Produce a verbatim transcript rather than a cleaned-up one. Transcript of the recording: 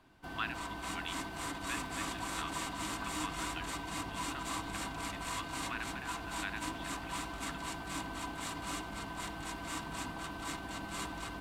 മരപ്പൂപ്പണി, വെൽവെറ്റുണ്ടാവും, കവാസങ്ങൾ, ഗോത്രമാസം എന്നിവ പരമ്പരാഗത കരകൗശലങ്ങളിൽ ഉൾപ്പെടുന്നു.